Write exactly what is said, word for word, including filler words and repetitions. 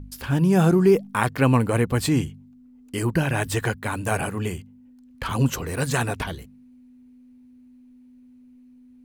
स्थानीयहरूले आक्रमण गरेपछि एउटा राज्यका कामदारहरूले ठाउँ छोडेर जान थाले।